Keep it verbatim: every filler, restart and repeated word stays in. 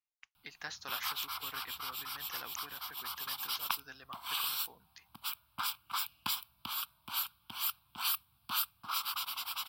Il testo lascia supporre che probabilmente l'autore ha frequentemente usato delle mappe come fonti.